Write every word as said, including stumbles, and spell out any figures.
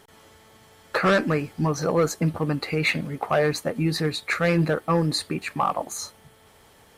Currently, Mozilla's implementation requires that users train their own speech models.